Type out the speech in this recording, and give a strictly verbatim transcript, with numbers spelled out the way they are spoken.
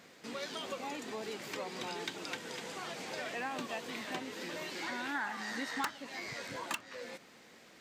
I bought it from uh, around thirteen countries. Ah, this market.